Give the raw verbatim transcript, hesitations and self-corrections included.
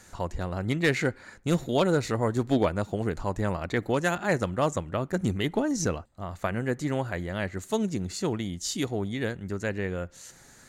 滔天了。您这是您活着的时候就不管它洪水滔天了，这国家爱怎么着怎么着，跟你没关系了啊。反正这地中海沿岸是风景秀丽，气候宜人，你就在这个